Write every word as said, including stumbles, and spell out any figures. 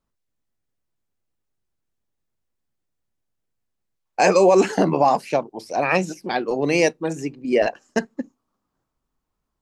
أيوة والله ما بعرفش ارقص، انا عايز اسمع الاغنيه اتمزج بيها.